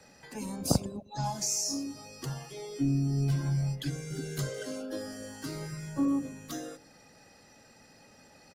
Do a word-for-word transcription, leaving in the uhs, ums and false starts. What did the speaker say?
And to us,